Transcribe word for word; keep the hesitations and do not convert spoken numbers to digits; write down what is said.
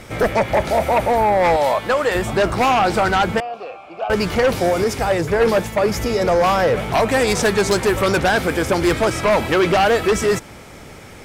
Notice the claws are not banded. You gotta be careful, and this guy is very much feisty and alive. Okay, he said just lift it from the back, but just don't be a puss. Boom, here we got it. This is